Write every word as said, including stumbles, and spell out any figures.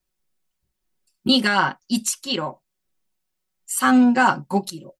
にがいちキロ、さんがごキロ。